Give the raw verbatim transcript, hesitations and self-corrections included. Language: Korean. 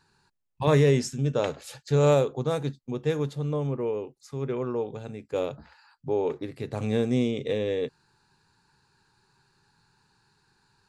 아, 예, 있습니다. 제가 고등학교 뭐 대구 촌놈으로 서울에 올라오고 하니까 뭐 이렇게 당연히 에,